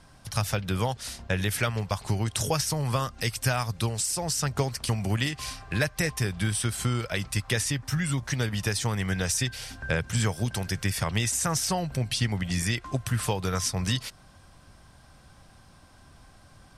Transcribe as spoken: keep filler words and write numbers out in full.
Rafales de vent, les flammes ont parcouru trois cent vingt hectares, dont cent cinquante qui ont brûlé. La tête de ce feu a été cassée, plus aucune habitation n'est menacée. Euh, plusieurs routes ont été fermées, cinq cents pompiers mobilisés au plus fort de l'incendie.